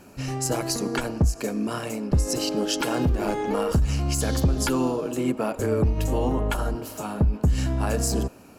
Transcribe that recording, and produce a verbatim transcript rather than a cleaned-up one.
Sagst du ganz gemein, dass ich nur Standard mach? Ich sag's mal so, lieber irgendwo anfangen als nur